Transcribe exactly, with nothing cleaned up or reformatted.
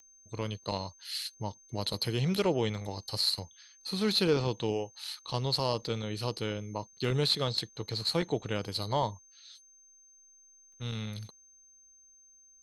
그러니까 막 맞아 되게 힘들어 보이는 것 같았어. 수술실에서도 간호사든 의사든 막 열 몇 시간씩도 계속 서 있고 그래야 되잖아. 음,